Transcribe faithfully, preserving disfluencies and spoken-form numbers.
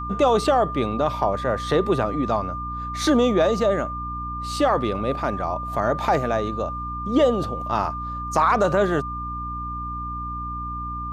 掉馅饼的好事谁不想遇到呢？市民袁先生馅饼没盼着，反而盼下来一个烟囱啊，砸的他是